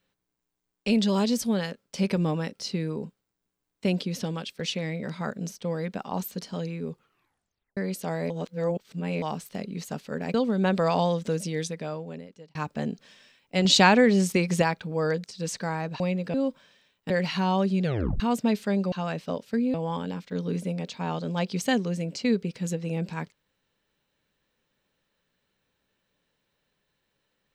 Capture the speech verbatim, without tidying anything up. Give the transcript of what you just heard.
Angel, I just want to take a moment to thank you so much for sharing your heart and story, but also tell you very sorry for my loss that you suffered. I still remember all of those years ago when it did happen. And shattered is the exact word to describe how to go. How, you know, how's my friend go, how I felt for you go on after losing a child. And like you said, losing two because of the impact.